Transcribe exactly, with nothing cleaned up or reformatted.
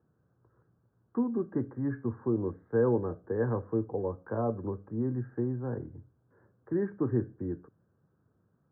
Tudo que Cristo foi no céu, na terra, foi colocado no que ele fez aí. Cristo, repito,